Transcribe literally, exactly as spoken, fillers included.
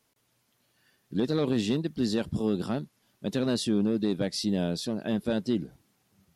Il est à l'origine de plusieurs programmes internationaux de vaccination infantile.